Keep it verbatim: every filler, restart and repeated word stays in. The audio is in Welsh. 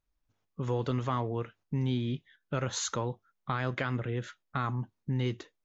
Fod yn fawr, ni, yr ysgol, ail ganrif, am, nid.